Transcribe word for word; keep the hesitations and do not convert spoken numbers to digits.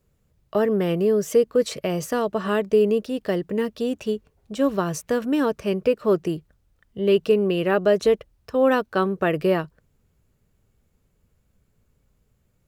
और मैंने उसे कुछ ऐसा उपहार देने की कल्पना की थी जो वास्तव में ऑथेन्टिक होती, लेकिन मेरा बजट थोड़ा कम पड़ गया।